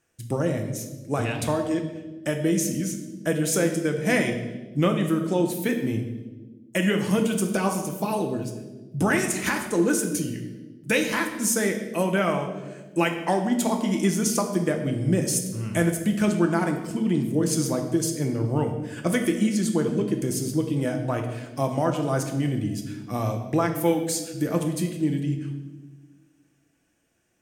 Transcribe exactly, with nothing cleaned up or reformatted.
brands like yeah. Target and Macy's, and you're saying to them, hey, none of your clothes fit me, and you have hundreds of thousands of followers, brands have to listen to you. They have to say, oh no, like, are we talking, is this something that we missed? Mm. And it's because we're not including voices like this in the room. I think the easiest way to look at this is looking at like uh, marginalized communities, uh, Black folks, the L G B T community.